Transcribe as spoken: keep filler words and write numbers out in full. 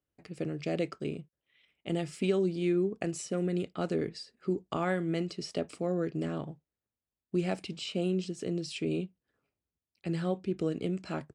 energetically. And I feel you and so many others who are meant to step forward now. We have to change this industry and help people and impact